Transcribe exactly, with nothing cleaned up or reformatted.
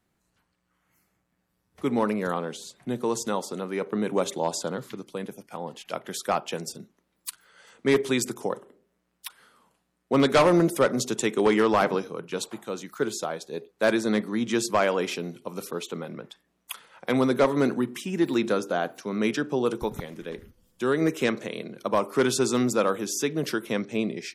Good morning, Your Honors. Nicholas Nelson of the Upper Midwest Law Center for the Plaintiff Appellant, Doctor Scott Jensen. May it please the Court. When the government threatens to take away your livelihood just because you criticized it, that is an egregious violation of the First Amendment. And when the government repeatedly does that to a major political candidate during the campaign about criticisms that are his signature campaign issue,